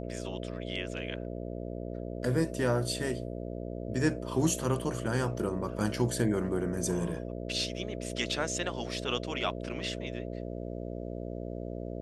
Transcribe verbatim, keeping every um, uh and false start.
Biz de oturur yeriz aga. Evet ya şey. Bir de havuç tarator falan yaptıralım bak. Ben çok seviyorum böyle mezeleri. Bir şey değil mi? Biz geçen sene havuç tarator yaptırmış mıydık?